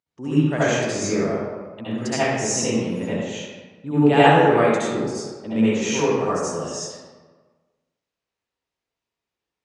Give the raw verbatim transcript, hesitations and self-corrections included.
Bleed pressure to zero, and protect the sink you finish. You will gather the right tools and make a short parts list.